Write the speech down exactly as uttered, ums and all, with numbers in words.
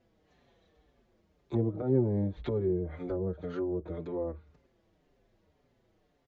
Необыкновенные истории домашних животных два.